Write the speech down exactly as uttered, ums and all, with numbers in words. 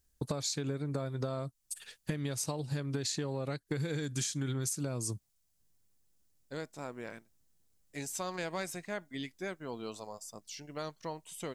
O tarz şeylerin de hani daha hem yasal hem de şey olarak düşünülmesi lazım. Evet abi yani. İnsan ve yapay zeka birlikte yapıyor oluyor o zaman sanat. Çünkü ben promptu